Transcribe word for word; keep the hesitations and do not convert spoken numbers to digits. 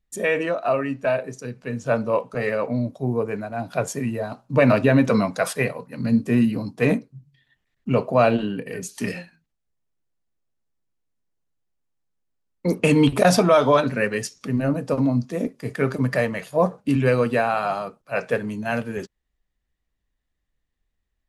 serio, ahorita estoy pensando que un jugo de naranja sería, bueno, ya me tomé un café, obviamente, y un té, lo cual, este, en mi caso lo hago al revés. Primero me tomo un té, que creo que me cae mejor, y luego ya para terminar de